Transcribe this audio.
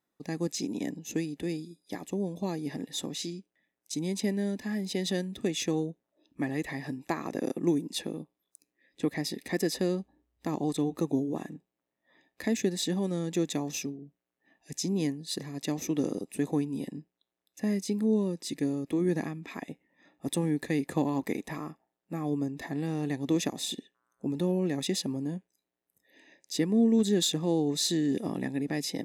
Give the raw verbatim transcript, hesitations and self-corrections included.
我待过几年，所以对亚洲文化也很熟悉。几年前呢，他和先生退休，买了一台很大的露营车，就开始开着车到欧洲各国玩。开学的时候呢，就教书，而今年是他教书的最后一年。在经过几个多月的安排，呃，终于可以call out给他。那我们谈了两个多小时，我们都聊些什么呢？节目录制的时候是呃两个礼拜前，